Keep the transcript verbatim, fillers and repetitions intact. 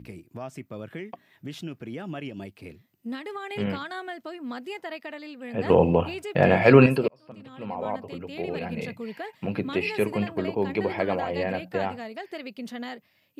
வாசிப்பவர்கள் Vishnu Priya, Maria Michael. நடுவானில் காணாமல் போய் மத்திய தரைக்கடலில் விழுந்த يعني حلو ان انتوا اصلا بتاكلوا مع بعض كلكم، يعني ممكن تشتركوا انتوا كلكم وتجيبوا حاجه معينه بتاع